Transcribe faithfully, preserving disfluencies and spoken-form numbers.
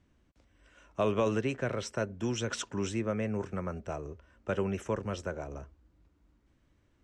El baldric ha restat d'ús exclusivament ornamental, per a uniformes de gala.